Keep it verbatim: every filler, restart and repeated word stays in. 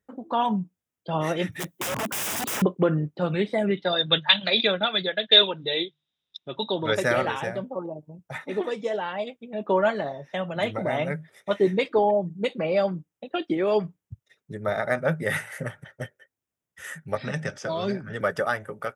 Của con. Trời ơi, em bực mình, trời nghĩ sao vậy trời, mình ăn nãy giờ nó, bây giờ nó kêu mình vậy. Rồi cuối cùng mình Rồi phải trả sao, rồi lại, sao? trong sau là thì cũng phải trả lại, cái cô nói là "Sao mà lấy Nhưng của mà ăn bạn? ớt Có tìm biết cô hông? Biết mẹ hông? Thấy khó chịu hông?" Nhưng mà ăn ăn ớt vậy. Mất nét thật sự á, Ôi! nhưng mà chỗ anh cũng có